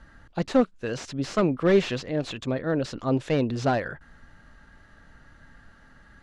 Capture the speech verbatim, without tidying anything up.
I took this to be some gracious answer to my earnest and unfeigned desire.